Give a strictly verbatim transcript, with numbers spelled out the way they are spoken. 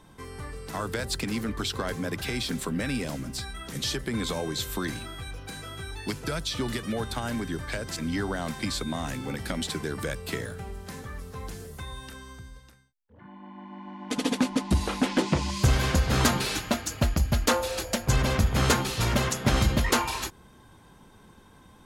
Our vets can even prescribe medication for many ailments, and shipping is always free. With Dutch, you'll get more time with your pets and year-round peace of mind when it comes to their vet care.